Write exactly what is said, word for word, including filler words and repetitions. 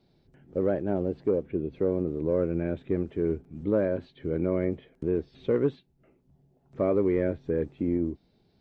But right now, let's go up to the throne of the Lord and ask him to bless, to anoint this service. Father, we ask that you